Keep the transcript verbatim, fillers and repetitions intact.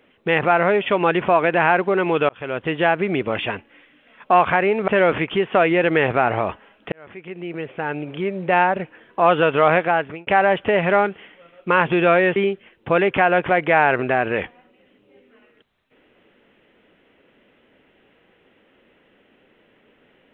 محورهای شمالی فاقد هر گونه مداخلات جوی می باشند. آخرین ترافیکی سایر محورها، ترافیک نیمه سنگین در آزادراه قزوین کرج تهران، محدوده‌های پل کلاک و گرم دره.